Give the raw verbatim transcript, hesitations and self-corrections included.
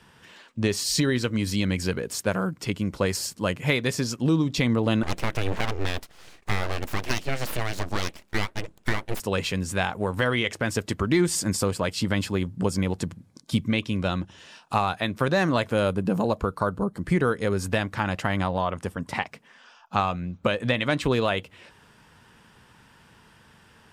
this series of museum exhibits that are taking place. Like, hey, this is Lulu Chamberlain, a character you haven't met. Uh, it's like, hey, here's a series of like installations that were very expensive to produce, and so like she eventually wasn't able to keep making them. Uh, and for them, like the the developer Cardboard Computer, it was them kind of trying out a lot of different tech. Um, but then eventually, like